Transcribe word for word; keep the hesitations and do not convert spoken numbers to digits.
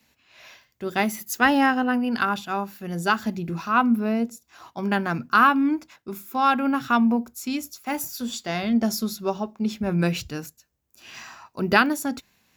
Du reißt dir zwei Jahre lang den Arsch auf für eine Sache, die du haben willst, um dann am Abend, bevor du nach Hamburg ziehst, festzustellen, dass du es überhaupt nicht mehr möchtest. Und dann ist natürlich